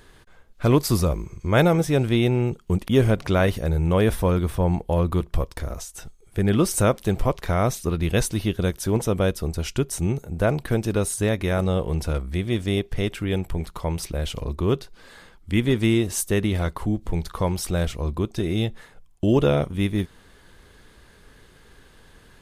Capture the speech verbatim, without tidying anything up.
Hallo zusammen, mein Name ist Jan Wehn und ihr hört gleich eine neue Folge vom All Good Podcast. Wenn ihr Lust habt, den Podcast oder die restliche Redaktionsarbeit zu unterstützen, dann könnt ihr das sehr gerne unter w w w punkt patreon punkt com slash allgood, w w w punkt steadyhq punkt com slash allgood punkt de oder w w w